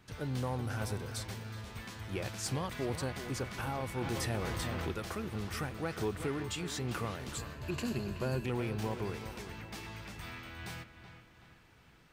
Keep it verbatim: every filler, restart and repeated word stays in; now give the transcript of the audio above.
and non-hazardous. Yet Smart Water is a powerful deterrent with a proven track record for reducing crimes, including burglary and robbery.